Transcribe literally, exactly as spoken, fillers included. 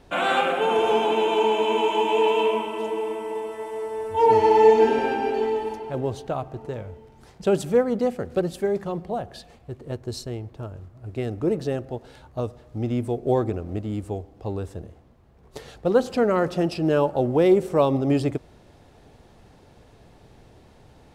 And we'll stop it there. So it's very different, but it's very complex at, at the same time. Again, good example of medieval organum, medieval polyphony. But let's turn our attention now away from the music